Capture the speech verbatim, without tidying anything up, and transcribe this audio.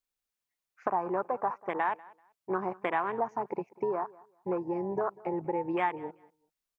Fray Lope Castelar nos esperaba en la sacristía leyendo el breviario.